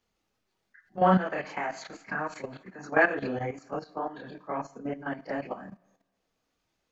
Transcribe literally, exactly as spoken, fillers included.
One other test was cancelled because weather delays postponed it across the midnight deadline.